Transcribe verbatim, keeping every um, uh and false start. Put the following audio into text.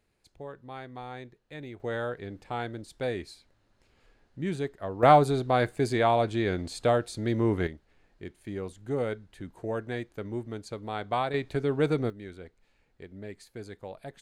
transport my mind anywhere in time and space. Music arouses my physiology and starts me moving. It feels good to coordinate the movements of my body to the rhythm of music. It makes physical exercise